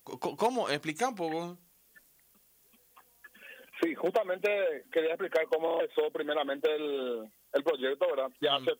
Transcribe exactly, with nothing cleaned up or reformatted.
¿Cómo? Explica un poco. Sí, justamente quería explicar cómo empezó primeramente el, el proyecto, ¿verdad? Ya mm. hace